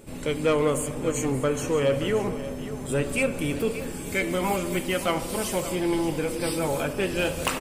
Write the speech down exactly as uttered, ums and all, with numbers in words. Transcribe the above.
когда у нас очень большой объем затирки. И тут, как бы, может быть, я там в прошлом фильме не рассказал. Опять же,